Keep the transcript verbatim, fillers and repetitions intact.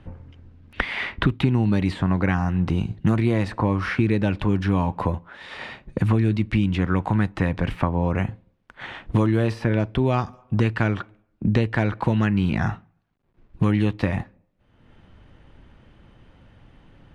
Tutti i numeri sono grandi, non riesco a uscire dal tuo gioco e voglio dipingerlo come te, per favore. Voglio essere la tua decal- decalcomania. Voglio te.